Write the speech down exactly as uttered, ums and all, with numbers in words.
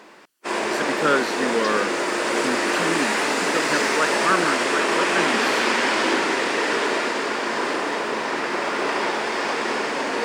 Is it because you are confused? You don't have the right armor, the right weapons?